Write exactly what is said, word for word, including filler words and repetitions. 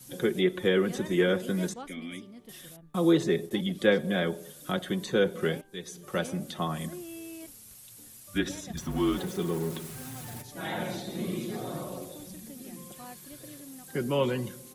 Look at the appearance of the earth and the sky. How is it that you don't know how to interpret this present time? This is the word of the Lord. Good morning.